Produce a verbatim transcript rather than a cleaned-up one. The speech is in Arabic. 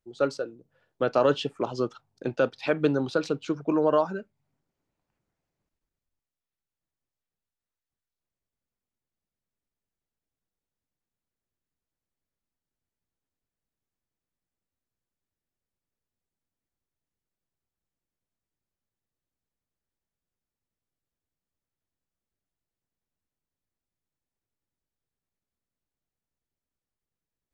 مسلسل ما يتعرضش في لحظتها. انت بتحب ان المسلسل تشوفه كله مره واحده؟